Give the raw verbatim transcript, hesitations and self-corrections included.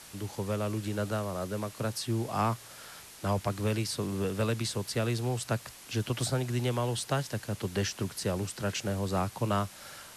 Ducho veľa ľudí nadáva na demokraciu a naopak velí, velebí socializmus, tak že toto sa nikdy nemalo stať, takáto deštrukcia lustračného zákona